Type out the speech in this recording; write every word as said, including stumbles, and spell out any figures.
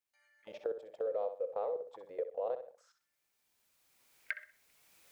Be sure to turn off the power to the appliance.